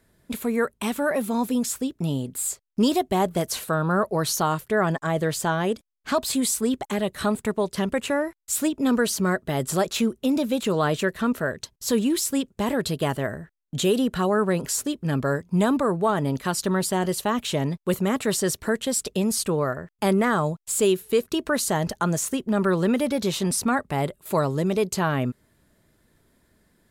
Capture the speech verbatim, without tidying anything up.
For your ever-evolving sleep needs. Need a bed that's firmer or softer on either side? Helps you sleep at a comfortable temperature? Sleep Number Smart Beds let you individualize your comfort, so you sleep better together. J D Power ranks Sleep Number number one in customer satisfaction with mattresses purchased in-store. And now, save fifty percent on the Sleep Number Limited Edition Smart Bed for a limited time.